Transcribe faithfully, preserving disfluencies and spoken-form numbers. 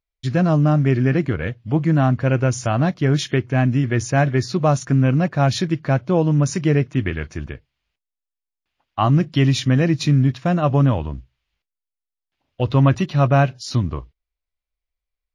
Meteorolojiden alınan verilere göre, bugün Ankara'da sağanak yağış beklendiği ve sel ve su baskınlarına karşı dikkatli olunması gerektiği belirtildi. Anlık gelişmeler için lütfen abone olun. Otomatik Haber sundu.